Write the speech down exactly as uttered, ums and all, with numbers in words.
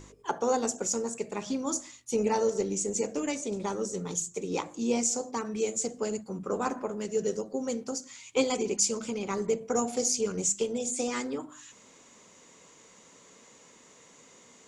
a todas las personas que trajimos sin grados de licenciatura y sin grados de maestría. Y eso también se puede comprobar por medio de documentos en la Dirección General de Profesiones, que en ese año